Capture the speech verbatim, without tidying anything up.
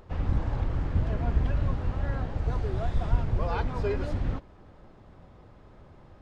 Well, I can see this.